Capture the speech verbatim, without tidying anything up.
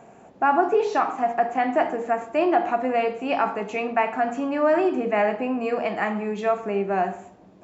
Bubble tea shops have attempted to sustain the popularity of the drink by continually developing new and unusual flavours.